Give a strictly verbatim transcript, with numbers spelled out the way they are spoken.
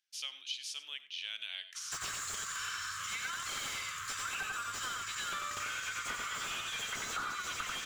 Some she's some like Gen X.